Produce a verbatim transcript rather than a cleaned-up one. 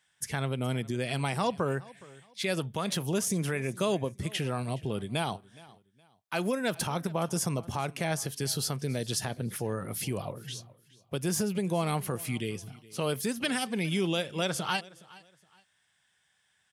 It's kind of annoying to do that. And my helper, she has a bunch of listings ready to go, but pictures aren't uploaded. Now, I wouldn't have talked about this on the podcast if this was something that just happened for a few hours. But this has been going on for a few days now. So if this has been happening to you, let, let us know. I,